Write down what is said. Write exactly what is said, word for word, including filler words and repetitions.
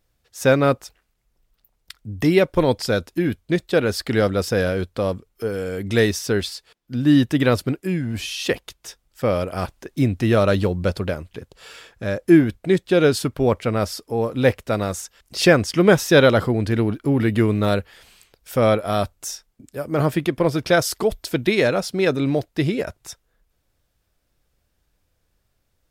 Sen att det på något sätt utnyttjades, skulle jag vilja säga, utav uh, Glazers lite grann som en ursäkt för att inte göra jobbet ordentligt. Uh, utnyttjade supportrarnas och läktarnas känslomässiga relation till Ole Gunnar för att ja, men han fick på något sätt klä skott för deras medelmåttighet.